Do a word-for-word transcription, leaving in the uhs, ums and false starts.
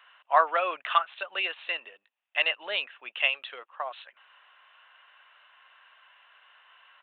Our road constantly ascended, and at length we came to a crossing.